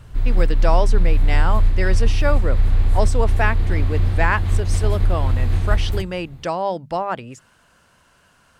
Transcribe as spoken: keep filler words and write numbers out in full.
Where the dolls are made now, there is a showroom, also a factory with vats of silicone and freshly made doll bodies.